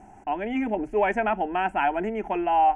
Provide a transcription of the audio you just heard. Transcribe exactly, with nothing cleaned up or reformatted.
อ๋องั้นนี่คือผมซวยใช่ไหมผมมาสายวันที่มีคนรอ